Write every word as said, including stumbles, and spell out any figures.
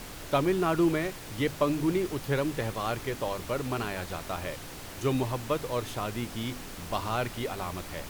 तमिलनाडु में ये पंगुनी उथिरम त्यौहार के तौर पर मनाया जाता है, जो मोहब्बत और शादी की बहार की अलामत है।